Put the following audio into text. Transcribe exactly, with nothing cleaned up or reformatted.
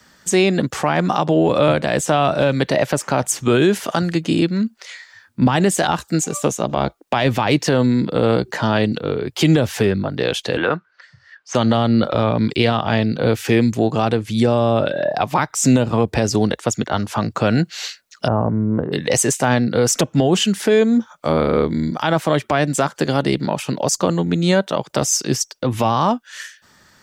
sehen, im Prime-Abo, äh, da ist er äh, mit der F S K zwölf angegeben. Meines Erachtens ist das aber bei weitem äh, kein äh, Kinderfilm an der Stelle, sondern ähm, eher ein äh, Film, wo gerade wir äh, erwachsenere Personen etwas mit anfangen können. Ähm, es ist ein äh, Stop-Motion-Film. Ähm, einer von euch beiden sagte gerade eben auch schon Oscar nominiert. Auch das ist wahr.